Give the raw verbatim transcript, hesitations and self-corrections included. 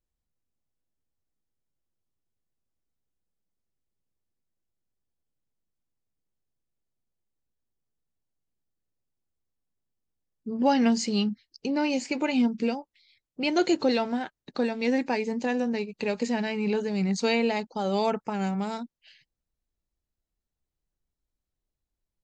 Bueno, sí. Y no, y es que, por ejemplo, viendo que Coloma, Colombia es el país central donde creo que se van a venir los de Venezuela, Ecuador, Panamá.